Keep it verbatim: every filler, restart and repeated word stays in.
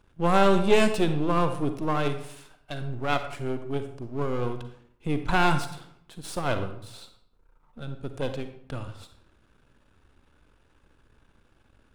While yet in love with life and raptured with the world, he passed to silence and pathetic dust.